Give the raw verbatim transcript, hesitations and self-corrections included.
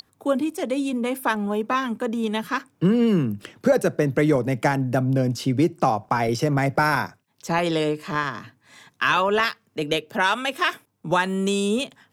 ควรที่จะได้ยินได้ฟังไว้บ้างก็ดีนะคะอืมเพื่อจะเป็นประโยชน์ในการดำเนินชีวิตต่อไปใช่ไหมป้าใช่เลยค่ะเอาละเด็กๆพร้อมไหมคะวันนี้